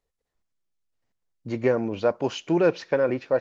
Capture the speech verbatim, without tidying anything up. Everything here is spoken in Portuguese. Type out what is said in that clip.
digamos, a postura psicanalítica